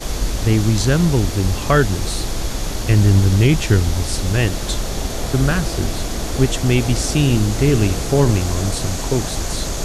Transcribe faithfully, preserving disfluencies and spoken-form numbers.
They resembled in hardness and in the nature of the cement the masses which may be seen daily forming on some coasts.